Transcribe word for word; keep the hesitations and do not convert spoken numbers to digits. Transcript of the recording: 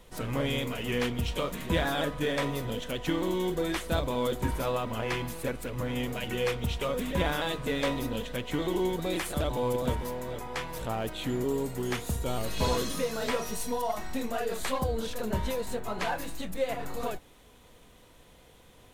Мы моей мечтой, я день и ночь хочу быть с тобой. Ты стала моим сердцем и моей мечтой. Я день и ночь хочу быть с тобой. Хочу быть с тобой. Ты мое письмо, ты мое солнышко. Надеюсь, я понравлюсь тебе хоть